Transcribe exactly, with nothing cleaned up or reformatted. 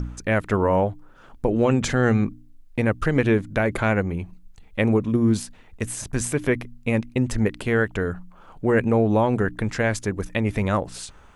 after all, but one term in a primitive dichotomy, and would lose its specific and intimate character were it no longer contrasted with anything else.